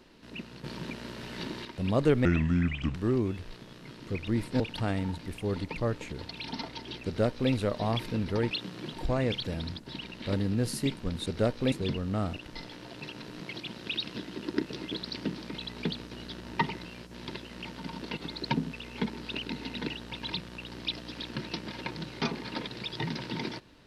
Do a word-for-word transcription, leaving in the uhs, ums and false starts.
The mother may leave the brood for brief times before departure. The ducklings are often very quiet then, but in this sequence, the ducklings, they were not.